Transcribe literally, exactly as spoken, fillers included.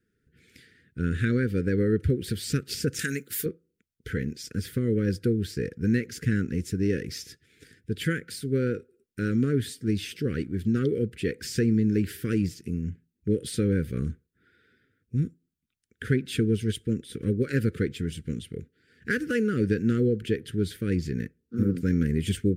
Uh, however, there were reports of such satanic footprints as far away as Dorset, the next county to the east. The tracks were uh, mostly straight, with no objects seemingly phasing whatsoever. What creature was responsible, or whatever creature was responsible? How did they know that no object was phasing it? Mm. What do they mean? It just walk,